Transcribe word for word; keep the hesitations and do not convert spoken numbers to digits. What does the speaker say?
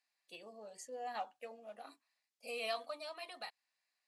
kiểu hồi xưa học chung rồi đó. Thì ông có nhớ mấy đứa bạn